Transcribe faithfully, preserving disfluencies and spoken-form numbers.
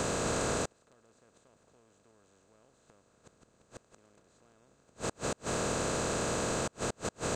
car does have soft closed doors as well, so you don't need to slam them.